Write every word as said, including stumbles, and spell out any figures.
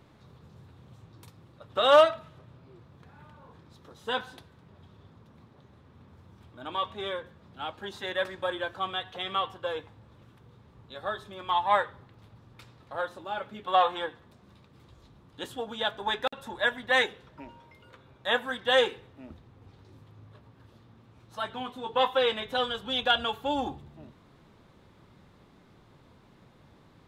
A thug is perception. Man, I'm up here, and I appreciate everybody that come at, came out today. It hurts me in my heart. It hurts a lot of people out here. This is what we have to wake up to every day. Mm. Every day. Mm. It's like going to a buffet and they telling us we ain't got no food.